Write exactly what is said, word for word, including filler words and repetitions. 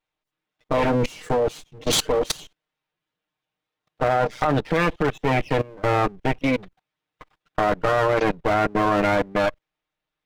items for us to discuss. Uh, on the transfer station, uh, Vicky uh, Garland and Don Miller and I met